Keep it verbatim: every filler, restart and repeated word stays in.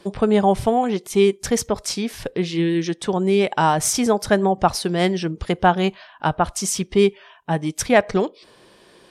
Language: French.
Mon premier enfant, j'étais très sportif. Je, je tournais à six entraînements par semaine. Je me préparais à participer à des triathlons.